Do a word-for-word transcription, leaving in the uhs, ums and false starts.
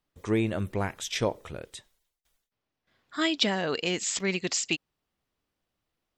Green and Black's chocolate. Hi, Joe. It's really good to speak.